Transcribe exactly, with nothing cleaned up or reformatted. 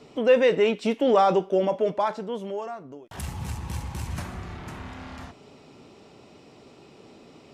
do D V D intitulado Coma por parte dos moradores.